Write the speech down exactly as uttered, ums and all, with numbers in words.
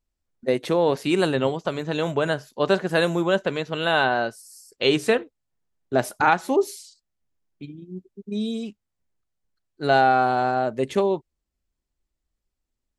De hecho, sí, las Lenovo también salieron buenas. Otras que salen muy buenas también son las Acer, las Asus y, y la, de hecho,